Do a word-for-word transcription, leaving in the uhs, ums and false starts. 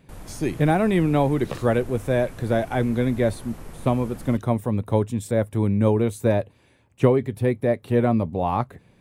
Let's see. And I don't even know who to credit with that because I'm going to guess some of it's going to come from the coaching staff to notice that Joey could take that kid on the block